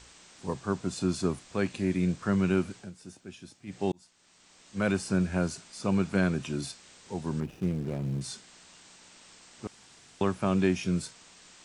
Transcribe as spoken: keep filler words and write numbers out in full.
For purposes of placating primitive and suspicious peoples, medicine has some advantages over machine guns. The Rockefeller Foundation's